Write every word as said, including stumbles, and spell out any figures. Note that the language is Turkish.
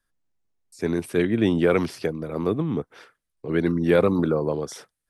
Senin sevgilin yarım İskender, anladın mı? O benim yarım bile olamaz.